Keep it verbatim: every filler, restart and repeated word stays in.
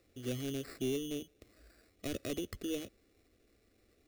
यह है सील ने और एडिट किया